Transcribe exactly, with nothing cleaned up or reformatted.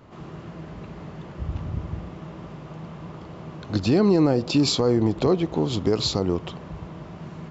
где мне найти свою методику в сбер салют